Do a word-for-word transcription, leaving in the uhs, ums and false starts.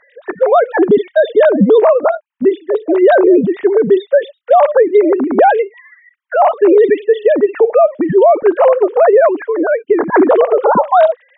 Zaten Beşiktaş yani diyorlar da Beşiktaş yani düşünme Beşiktaş Galatasaray yenildi yani Galatasaray yine Beşiktaş geldi çok rahat bir Galatasaray Galatasaray ya uçuracak geldi Galatasaray